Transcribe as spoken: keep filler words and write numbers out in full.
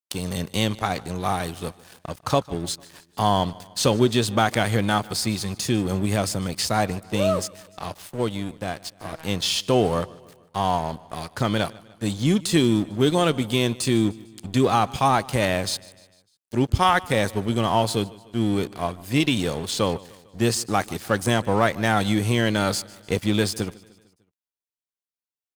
and impacting lives of, of couples. Um, so we're just back out here now for season two, and we have some exciting things uh, for you that's uh, in store um, uh, coming up. The YouTube, we're going to begin to do our podcast through podcast, but we're going to also do it uh, video. So this, like, if, for example, right now you're hearing us, if you listen to the